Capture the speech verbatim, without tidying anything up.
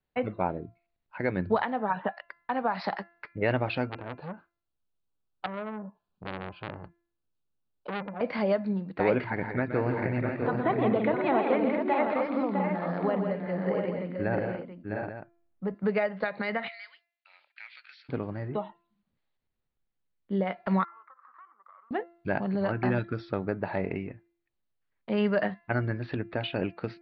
حلو. كدب عليا. حاجة منهم. وانا بعشقك، انا بعشقك. هي أنا بعشقك بتاعتها. اه. أنا بعشقها. بتاعتها يا ابني، طب أقول لك بتاعتها. حاجة، سمعت أغنية كان يا طب مكان؟ ثانية، ده كان يا مكان دي بتاعت اصلا وردة لا الجزائرية. لا. بت- بجد بتاعت ميادة الحناوي. قصة الأغنية دي؟ تحفة. لا مع... لا، ولا الأغنية دي لها لا؟ قصة بجد حقيقية. ايه بقى؟ أنا من الناس اللي بتعشق القصة